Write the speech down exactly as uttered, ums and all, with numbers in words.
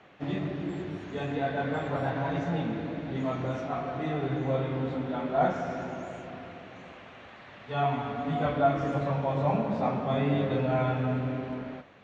yang diadakan pada hari Senin lima belas April dua ribu sembilan belas jam tiga belas sampai dengan